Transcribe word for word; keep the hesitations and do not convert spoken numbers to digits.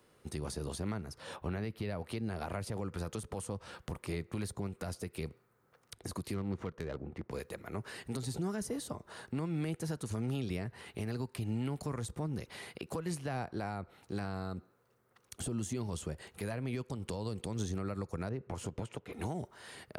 digo, hace dos semanas, o nadie quiera o quieren agarrarse a golpes a tu esposo porque tú les contaste que discutieron muy fuerte de algún tipo de tema, ¿no? Entonces no hagas eso, no metas a tu familia en algo que no corresponde. ¿Cuál es la, la, la solución, Josué? ¿Quedarme yo con todo entonces y no hablarlo con nadie? Por supuesto que no.